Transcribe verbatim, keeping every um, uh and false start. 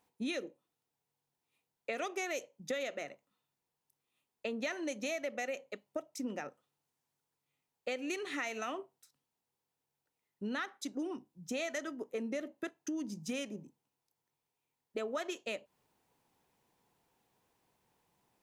yeru e rogere joyeɓere e jalne jeeɗeɓere e pottingal Erling Haaland natti ɗum jeeɗiɗo e nder pettuuji jeeɗiɗi ɗe waɗi e